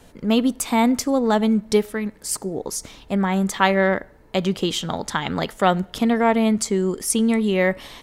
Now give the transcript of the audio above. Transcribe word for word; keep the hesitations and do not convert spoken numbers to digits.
maybe ten to eleven different schools in my entire educational time, like from kindergarten to senior year.